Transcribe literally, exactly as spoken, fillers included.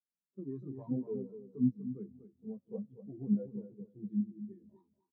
特别是房屋的增值税怎么转部分来转这个租金补贴。